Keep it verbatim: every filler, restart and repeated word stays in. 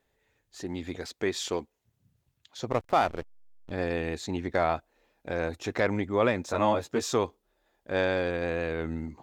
significa spesso sopraffare, eh, significa eh, cercare un'equivalenza, no? E spesso eh,